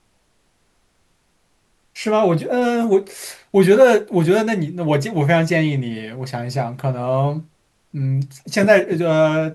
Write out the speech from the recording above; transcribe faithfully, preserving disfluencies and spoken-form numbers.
是吗？我觉嗯，我我觉得，我觉得，那你那我建我非常建议你，我想一想，可能嗯，现在呃